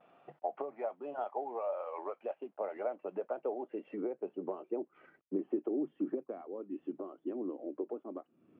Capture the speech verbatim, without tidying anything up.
On peut regarder encore euh, replacer le programme. Ça dépend trop de ses sujets de subventions. Mais c'est trop sujet à avoir des subventions. Là. On ne peut pas s'embarquer.